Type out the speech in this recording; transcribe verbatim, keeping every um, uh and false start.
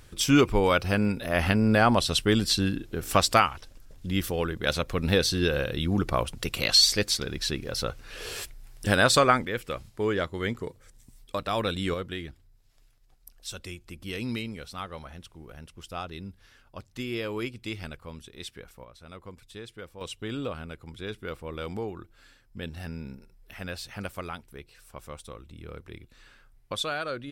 tyder på, at han, at han nærmer sig spilletid fra start lige forløb, altså på den her side af julepausen. Det kan jeg slet, slet ikke se. Altså, han er så langt efter, både Jakovenko og Dauda lige i øjeblikket. Så det, det giver ingen mening at snakke om, at han skulle, han skulle starte inden. Og det er jo ikke det, han er kommet til Esbjerg for. Altså, han er kommet til Esbjerg for at spille, og han er kommet til Esbjerg for at lave mål. Men han, han, er, han er for langt væk fra førsteholdet i øjeblikket. Og så er der jo de